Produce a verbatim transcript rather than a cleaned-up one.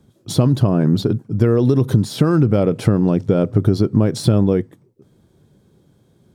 sometimes it, they're a little concerned about a term like that because it might sound like